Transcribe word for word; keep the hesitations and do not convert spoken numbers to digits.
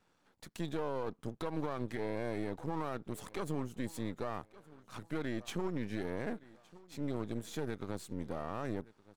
특히 저 독감과 함께 예, 코로나 또 섞여서 올 수도 있으니까 각별히 체온 유지에 신경을 좀 쓰셔야 될 것 같습니다. 예,